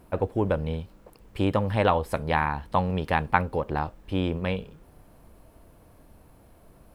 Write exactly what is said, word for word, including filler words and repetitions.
แล้วก็พูดแบบนี้พี่ต้องให้เราสัญญาต้องมีการตั้งกฎแล้วพี่ไม่